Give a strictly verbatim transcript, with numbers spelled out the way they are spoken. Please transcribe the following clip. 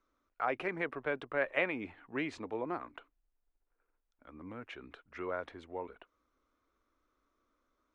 I came here prepared to pay any reasonable amount." And the merchant drew out his wallet.